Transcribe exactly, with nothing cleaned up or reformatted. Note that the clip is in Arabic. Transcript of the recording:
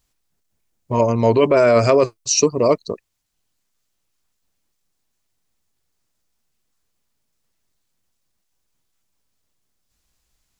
ما هو الموضوع بقى هوس الشهرة اكتر.